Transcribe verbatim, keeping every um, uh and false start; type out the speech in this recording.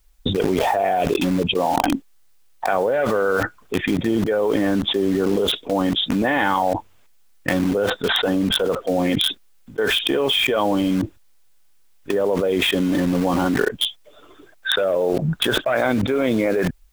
that we had in the drawing. However, if you do go into your list points now and list the same set of points, they're still showing the elevation in the one hundreds. So just by undoing it, it